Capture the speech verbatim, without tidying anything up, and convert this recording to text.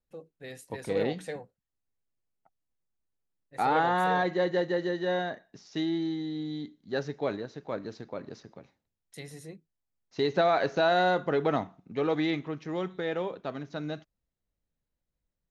de, de Ok. eso de boxeo. Es sobre Ah, boxeo. ya, ya, ya, ya, ya. Sí, ya sé cuál, ya sé cuál, ya sé cuál, ya sé cuál. Sí, sí, sí. Sí, estaba, está, pero bueno, yo lo vi en Crunchyroll, pero también está en Netflix.